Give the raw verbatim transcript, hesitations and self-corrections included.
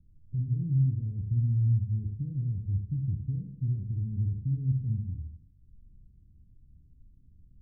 També obliga la criminalització de la prostitució i la pornografia infantil.